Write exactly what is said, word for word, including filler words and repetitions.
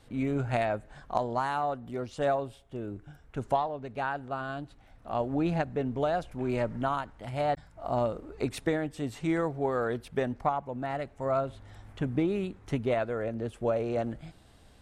You have allowed yourselves to, to follow the guidelines. Uh, we have been blessed. We have not had uh, experiences here where it's been problematic for us to be together in this way. And